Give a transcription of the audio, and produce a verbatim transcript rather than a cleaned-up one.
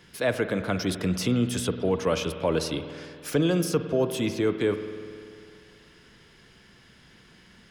If African countries continue to support Russia's policy, Finland's support to Ethiopia